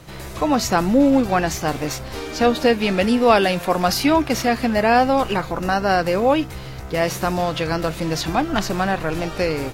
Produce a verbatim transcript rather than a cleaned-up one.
¿Cómo está? Muy buenas tardes. Sea usted bienvenido a la información que se ha generado la jornada de hoy. Ya estamos llegando al fin de semana, una semana realmente